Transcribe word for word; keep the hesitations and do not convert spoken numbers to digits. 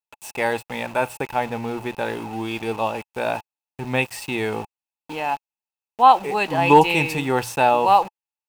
scares me, and that's the kind of movie that I really like. That it makes you. Yeah. What would I do? Look into yourself. What